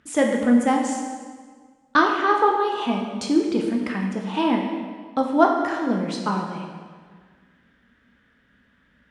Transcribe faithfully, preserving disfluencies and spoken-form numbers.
said the princess. "I have on my head two different kinds of hair. Of what colors are they?"